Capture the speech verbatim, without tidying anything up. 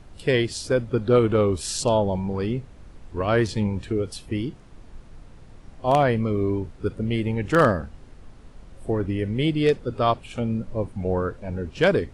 "Okay," said the dodo solemnly, rising to its feet. "I move that the meeting adjourn for the immediate adoption of more energetic